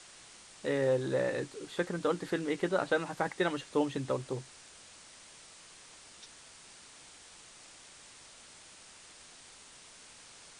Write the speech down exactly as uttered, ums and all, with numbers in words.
ال- مش فاكر انت قلت فيلم ايه كده، عشان انا في حاجتين انا ما شفتهمش انت قلتهم.